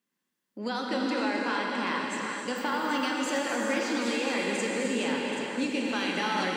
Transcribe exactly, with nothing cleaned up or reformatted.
Welcome to our podcast. The following episode originally aired as a video. You can find all our